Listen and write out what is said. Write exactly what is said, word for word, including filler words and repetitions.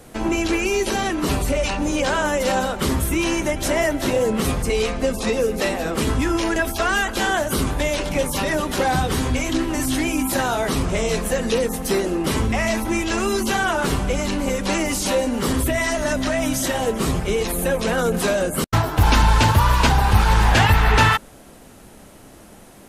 The reason, take me higher. See the champions, take the field now. Unify us, make us feel proud. In the streets our heads are lifting. As we lose our inhibition, celebration, it surrounds us.